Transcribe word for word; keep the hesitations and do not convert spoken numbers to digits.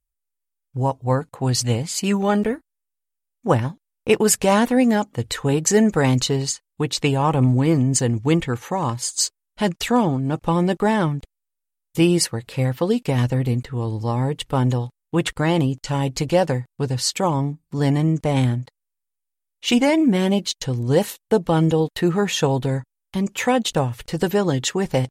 What work was this, you wonder? Well, it was gathering up the twigs and branches which the autumn winds and winter frosts had thrown upon the ground. These were carefully gathered into a large bundle, which Granny tied together with a strong linen band. She then managed to lift the bundle to her shoulder and trudged off to the village with it.